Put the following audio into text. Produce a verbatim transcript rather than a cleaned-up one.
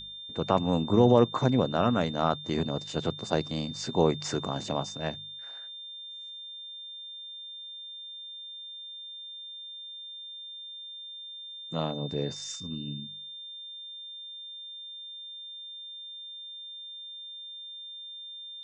と、多分グローバル化にはならないなっていうふうに私はちょっと最近すごい痛感してますね。なのです。うん。